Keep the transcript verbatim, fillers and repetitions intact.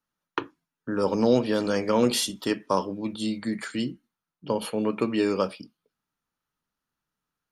Leur nom vient d'un gang cité par Woody Guthrie dans son autobiographie.